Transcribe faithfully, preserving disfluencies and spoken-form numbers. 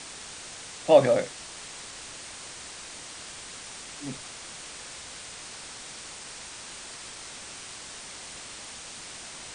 Proprio.